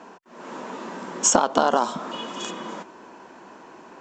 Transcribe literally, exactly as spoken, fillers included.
Satara